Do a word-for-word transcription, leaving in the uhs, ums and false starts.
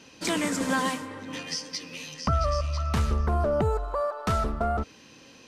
Listen to me.